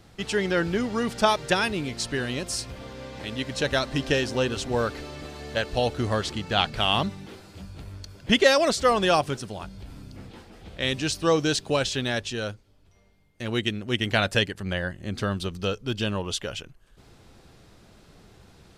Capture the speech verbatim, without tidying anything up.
featuring their new rooftop dining experience. And you can check out P K's latest work at paul kuharsky dot com. P K, I want to start on the offensive line and just throw this question at you, and we can we can kind of take it from there in terms of the, the general discussion.